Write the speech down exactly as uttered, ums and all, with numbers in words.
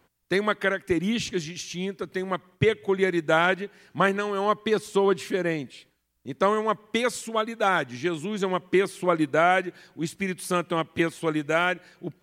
tem uma característica distinta, tem uma peculiaridade, mas não é uma pessoa diferente. Então, é uma pessoalidade. Jesus é uma pessoalidade, o Espírito Santo é uma pessoalidade, o